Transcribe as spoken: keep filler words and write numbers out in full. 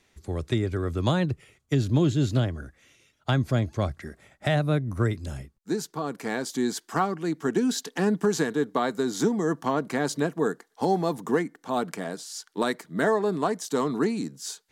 For Theater of the Mind is Moses Znaimer. I'm Frank Proctor. Have a great night. This podcast is proudly produced and presented by the Zoomer Podcast Network, home of great podcasts like Marilyn Lightstone Reads.